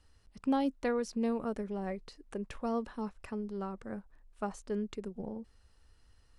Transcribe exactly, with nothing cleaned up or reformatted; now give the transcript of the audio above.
At night there was no other light than twelve half candelabra fastened to the wall.